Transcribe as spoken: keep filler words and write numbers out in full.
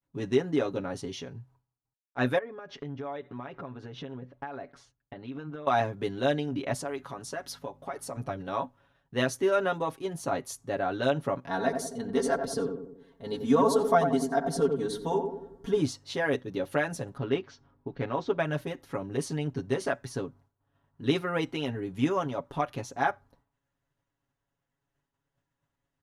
within the organization. I very much enjoyed my conversation with Alex, and even though I have been learning the S R E concepts for quite some time now, there are still a number of insights that I learned from Alex in this episode. And if you also find this episode useful, please share it with your friends and colleagues who can also benefit from listening to this episode. Leave a rating and review on your podcast app.